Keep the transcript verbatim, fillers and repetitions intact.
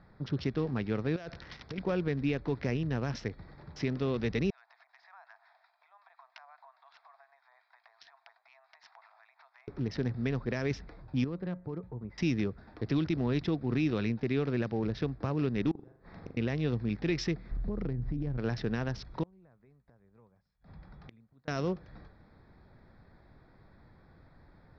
un sujeto mayor de edad, el cual vendía cocaína base, siendo detenido este fin de semana. El hombre contaba con dos órdenes de detención pendientes por los delitos de lesiones menos graves y otra por homicidio. Este último hecho ocurrido al interior de la población Pablo Neruda en el año dos mil trece por rencillas relacionadas con la venta de drogas. El imputado